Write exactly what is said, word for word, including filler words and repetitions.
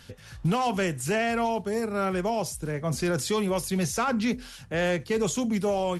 nove zero per le vostre considerazioni, i vostri messaggi. Eh, chiedo subito